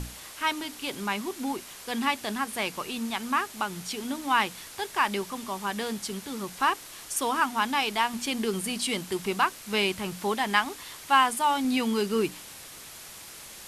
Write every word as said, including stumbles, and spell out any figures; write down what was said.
hai mươi kiện máy hút bụi, gần hai tấn hạt dẻ có in nhãn mác bằng chữ nước ngoài, tất cả đều không có hóa đơn chứng từ hợp pháp. Số hàng hóa này đang trên đường di chuyển từ phía Bắc về thành phố Đà Nẵng và do nhiều người gửi